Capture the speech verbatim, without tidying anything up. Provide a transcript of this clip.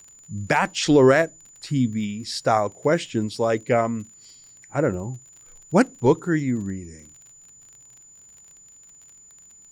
Bachelorette T V style questions like, um, I don't know, what book are you reading?